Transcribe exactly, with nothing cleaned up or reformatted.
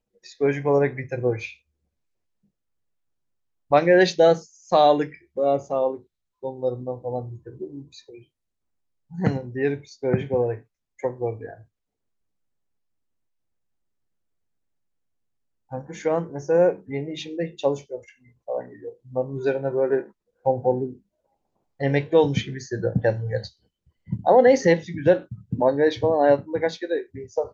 Psikolojik olarak bitirdi o iş. Bangladeş daha sağlık, daha sağlık konularından falan bitirdi. Bu psikolojik. Diğeri psikolojik olarak çok zordu yani. Kanka şu an mesela yeni işimde hiç çalışmıyormuşum gibi falan geliyor. Bunların üzerine böyle konforlu emekli olmuş gibi hissediyorum kendimi gerçekten. Ama neyse hepsi güzel. Bangladeş falan hayatımda kaç kere bir insan